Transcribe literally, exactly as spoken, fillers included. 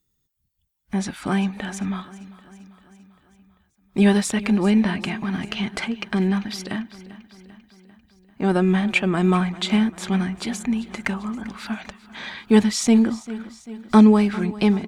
as a flame does a moth. You're the second wind I get when I can't take another step. You're the mantra my mind chants when I just need to go a little further. You're the single, unwavering image